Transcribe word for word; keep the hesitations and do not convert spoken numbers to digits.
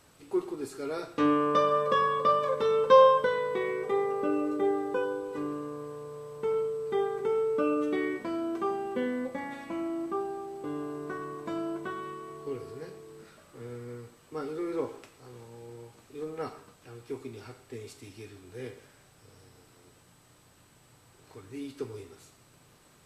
一個一個ですから。まあいろいろあのいろんな曲に発展していけるので、これでいいと思います。